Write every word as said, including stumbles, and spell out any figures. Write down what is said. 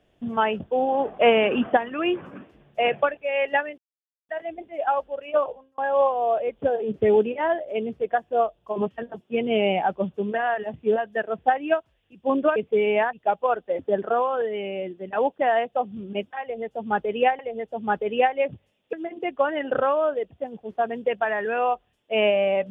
Maipú eh, y San Luis, eh, porque lamentablemente ha ocurrido un nuevo hecho de inseguridad, en este caso, como ya nos tiene acostumbrada la ciudad de Rosario, y puntual que se hace picaportes, el robo de, de la búsqueda de estos metales, de estos materiales, de estos materiales, realmente con el robo de justamente para luego eh,